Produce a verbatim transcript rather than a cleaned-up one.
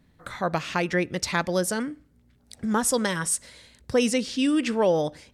carbohydrate metabolism. Muscle mass plays a huge role